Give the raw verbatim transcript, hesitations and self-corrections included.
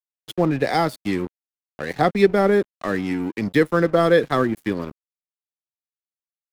just wanted to ask you, are you happy about it? Are you indifferent about it? How are you feeling?